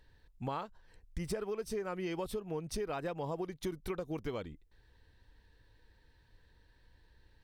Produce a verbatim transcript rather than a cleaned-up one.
মা, টিচার বলেছেন আমি এবছর মঞ্চে রাজা মহাবলীর চরিত্রটা করতে পারি।